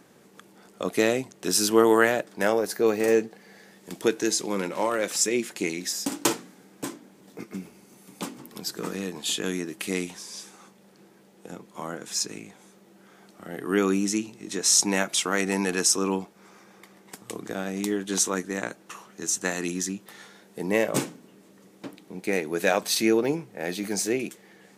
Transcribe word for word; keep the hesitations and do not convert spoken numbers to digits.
Okay, this is where we're at. Now let's go ahead and put this on an R F safe case. Let's go ahead and show you the case. Yep, R F safe. Alright, real easy. It just snaps right into this little, little guy here, just like that. It's that easy. And now, okay, without shielding, as you can see,